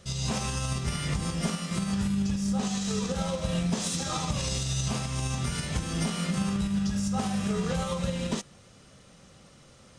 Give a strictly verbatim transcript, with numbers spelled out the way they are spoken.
Just like a rolling stone. Just like a rolling